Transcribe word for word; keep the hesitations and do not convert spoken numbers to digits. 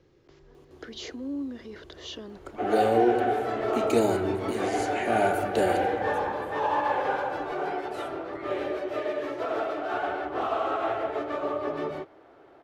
Почему умер Евтушенко? Well begun is half done.